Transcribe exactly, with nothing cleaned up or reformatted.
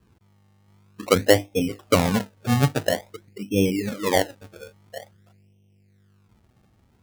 I contesti e il tono sono molto pessimi perché io non lo levo per